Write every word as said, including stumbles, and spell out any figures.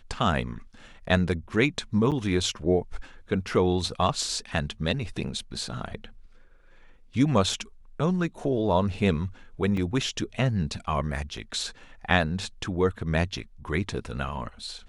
time, and the great moldiest warp controls us and many things beside. You must only call on him when you wish to end our magics, and to work a magic greater than ours.